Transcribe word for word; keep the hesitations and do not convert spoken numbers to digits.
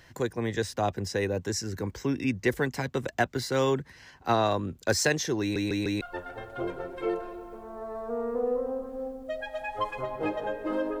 Quick, let me just stop and say that this is a completely different type of episode. Um, essentially...